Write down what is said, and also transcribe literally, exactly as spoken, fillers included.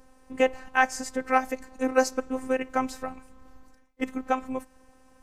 get access to traffic irrespective of where it comes from. It could come from a